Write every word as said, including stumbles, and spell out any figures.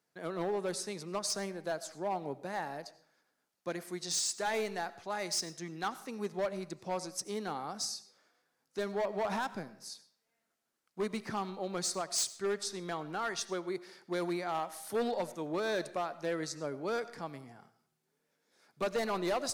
And all of those things, I'm not saying that that's wrong or bad, but if we just stay in that place and do nothing with what he deposits in us, then what, what happens? We become almost like spiritually malnourished, where we, where we are full of the word, but there is no work coming out. But then on the other